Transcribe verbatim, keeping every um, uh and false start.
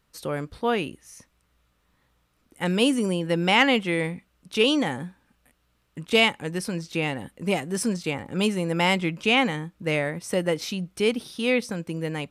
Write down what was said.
store employees. Amazingly, the manager, Jana, Jan, or this one's Jana. Yeah, this one's Jana. Amazing. The manager, Jana, there said that she did hear something the night